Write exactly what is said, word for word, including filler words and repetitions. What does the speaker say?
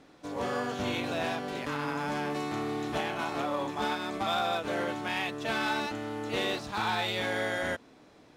Where she left behind. And I know my mother's mansion is higher.